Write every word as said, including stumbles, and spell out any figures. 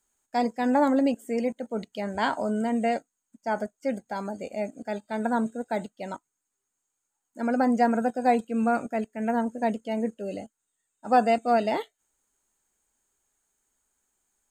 കൽക്കണ്ട നമ്മൾ മിക്സിയിലിട്ട് പൊടിക്കണ്ട, ഒന്നുണ്ട് ചതച്ചെടുത്താൽ മതി. കൽക്കണ്ട നമുക്ക് കടിക്കണം. നമ്മൾ പഞ്ചാമൃതമൊക്കെ കഴിക്കുമ്പോൾ കൽക്കണ്ട നമുക്ക് കടിക്കാൻ കിട്ടൂലേ, അപ്പോൾ അതേപോലെ